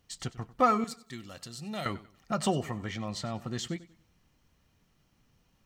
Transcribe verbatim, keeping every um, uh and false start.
to propose, do let us know. That's all from Vision on Sound for this week.